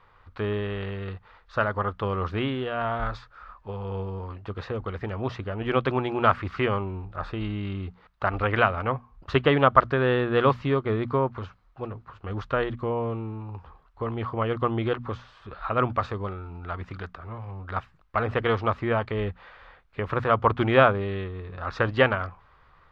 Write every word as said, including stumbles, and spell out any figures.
te sale a correr todos los días, o yo qué sé, o colecciona música, ¿no? Yo no tengo ninguna afición así tan reglada, ¿no? Sí que hay una parte de, del ocio que dedico, pues bueno, pues me gusta ir con, con mi hijo mayor, con Miguel, pues a dar un paseo con la bicicleta, ¿no? La, Palencia creo es una ciudad que, que ofrece la oportunidad de, al ser llana,